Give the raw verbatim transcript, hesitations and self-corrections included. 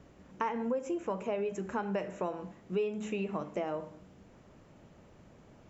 I am waiting for Carrie to come back from Raintr Hotel